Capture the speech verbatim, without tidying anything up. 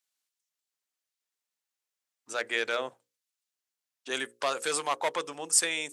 Zagueirão. Ele fez uma Copa do Mundo sem